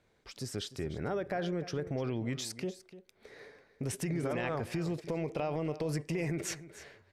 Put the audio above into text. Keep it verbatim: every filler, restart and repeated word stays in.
почти същите имена. Да кажем, човек може логически да стигне да, за някакъв извод, то му трябва на този клиент.